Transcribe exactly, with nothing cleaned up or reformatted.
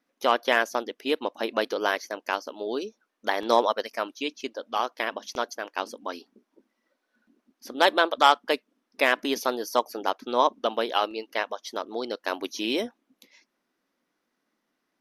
cho cha son để phiếp một hay bay đô la năm cao sợ muối đại nom ở bên Campuchia trên từ đó cá bọc nó năm cao sợ bảy sầm nay ban bắt đầu cái cá pi son để sọc sầm đạp nó đầm bay ở miền cá bọc nó muối ở Campuchia